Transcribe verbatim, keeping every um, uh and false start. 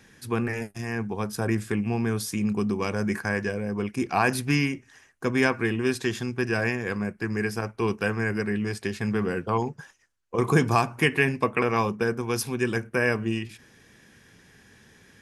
बने हैं, बहुत सारी फिल्मों में उस सीन को दोबारा दिखाया जा रहा है। बल्कि आज भी कभी आप रेलवे स्टेशन पे जाएं, मैं तो मेरे साथ तो होता है, मैं अगर रेलवे स्टेशन पे बैठा हूं और कोई भाग के ट्रेन पकड़ रहा होता है तो बस मुझे लगता है अभी